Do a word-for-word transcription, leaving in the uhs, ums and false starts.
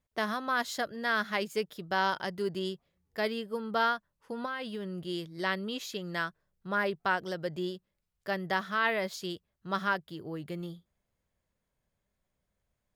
ꯇꯍꯃꯥꯁꯞꯅ ꯍꯥꯏꯖꯈꯤꯕ ꯑꯗꯨꯗꯤ ꯀꯔꯤꯒꯨꯝꯕ ꯍꯨꯃꯥꯌꯨꯟꯒꯤ ꯂꯥꯟꯃꯤꯁꯤꯡꯅ ꯃꯥꯏꯄꯥꯛꯂꯕꯗꯤ ꯀꯟꯗꯍꯥꯔ ꯑꯁꯤ ꯃꯍꯥꯛꯀꯤ ꯑꯣꯏꯒꯅꯤ꯫